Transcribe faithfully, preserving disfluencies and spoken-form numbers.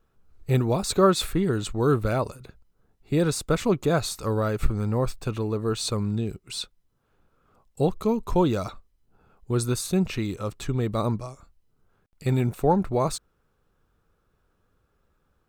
And Waskar's fears were valid. He had a special guest arrive from the north to deliver some news. Ulko Koya was the Sinchi of Tumebamba, and informed Waskar